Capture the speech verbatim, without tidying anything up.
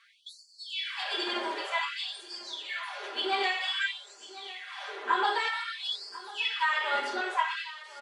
Tingnan natin. Ang magkano, ang magkano, mas mga sabi